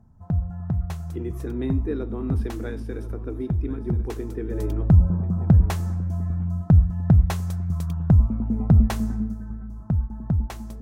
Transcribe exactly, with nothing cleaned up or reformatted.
Inizialmente la donna sembra essere stata vittima di un potente veleno.